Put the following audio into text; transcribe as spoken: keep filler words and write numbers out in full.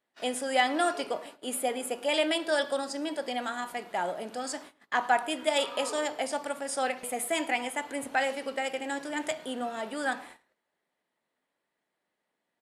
en su diagnóstico y se dice qué elemento del conocimiento tiene más afectado. Entonces, a partir de ahí, esos, esos profesores se centran en esas principales dificultades que tienen los estudiantes y nos ayudan